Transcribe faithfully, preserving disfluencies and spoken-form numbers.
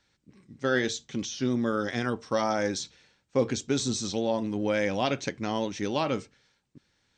various consumer, enterprise-focused businesses along the way, a lot of technology, a lot of